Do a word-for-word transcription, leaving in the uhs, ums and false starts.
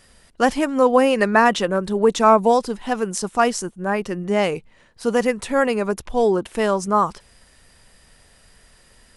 Let him Lwain imagine unto which our vault of heaven sufficeth night and day, so that in turning of its pole it fails not.